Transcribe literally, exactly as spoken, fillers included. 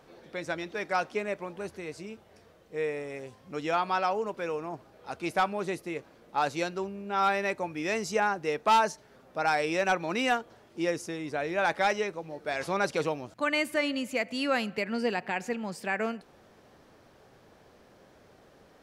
El pensamiento de cada quien de pronto este, sí, eh, nos lleva mal a uno, pero no. Aquí estamos este, haciendo una vaina de convivencia, de paz, para ir en armonía y, este, y salir a la calle como personas que somos. Con esta iniciativa, internos de la cárcel mostraron